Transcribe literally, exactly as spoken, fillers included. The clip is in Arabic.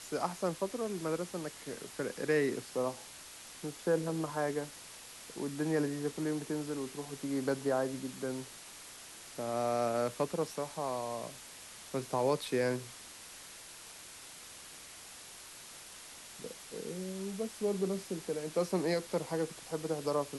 بس احسن فترة المدرسة انك في- رايق الصراحة، مش شايل هم حاجة، والدنيا لذيذة، كل يوم بتنزل وتروح وتيجي بدري عادي جدا. ففترة الصراحة ما تتعوضش يعني. إيه، وبس برضه نفس الكلام. انت اصلا ايه اكتر حاجة كنت بتحب تحضرها في